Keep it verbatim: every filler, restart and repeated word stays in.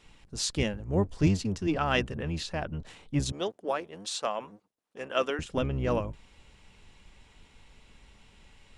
The skin, more pleasing to the eye than any satin, is milk white in some, in others lemon yellow.